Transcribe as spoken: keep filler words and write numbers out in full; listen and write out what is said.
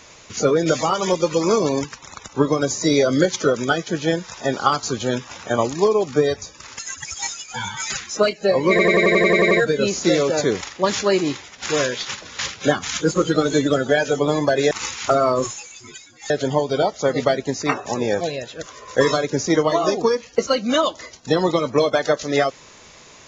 So in the bottom of the balloon, we're going to see a mixture of nitrogen and oxygen and a little bit, it's like the a little, little bit of C O two. Lunch lady wears. Now, this is what you're going to do. You're going to grab the balloon by the edge, uh, edge and hold it up so everybody can see on the edge. Oh, yeah, sure. Everybody can see the white Whoa. liquid. It's like milk. Then we're going to blow it back up from the outside.